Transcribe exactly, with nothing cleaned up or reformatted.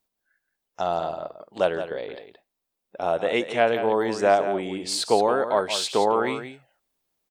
uh, letter grade. Uh, the eight categories that we score are story,